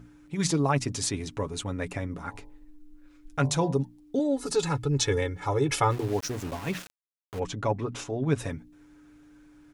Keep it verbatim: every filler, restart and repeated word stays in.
He was delighted to see his brothers when they came back, and told them all that had happened to him, how he had found the water of life, brought a goblet full with him.